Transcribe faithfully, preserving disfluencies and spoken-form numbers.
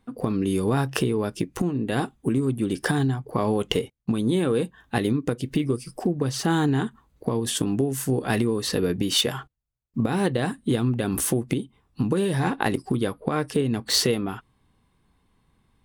kwa mlio wake wa kipunda uliojulikana kwa wote. Mwenyewe alimpa kipigo kikubwa sana kwa usumbufu aliousababisha. Baada ya muda mfupi, mbweha alikuja kwake na kusema,